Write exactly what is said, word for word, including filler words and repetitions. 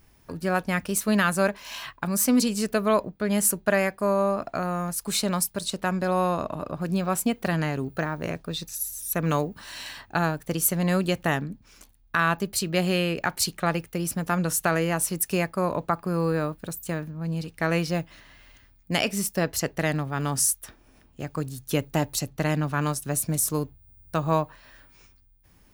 udělat nějaký svůj názor a musím říct, že to bylo úplně super jako uh, zkušenost, protože tam bylo hodně vlastně trenérů právě jakože se mnou, uh, který se věnují dětem. A ty příběhy a příklady, které jsme tam dostali, já si vždycky jako opakuju, jo, prostě oni říkali, že neexistuje přetrénovanost jako dítěte, přetrénovanost ve smyslu toho,